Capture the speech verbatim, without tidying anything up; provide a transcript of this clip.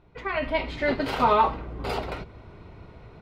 Trying to texture the top.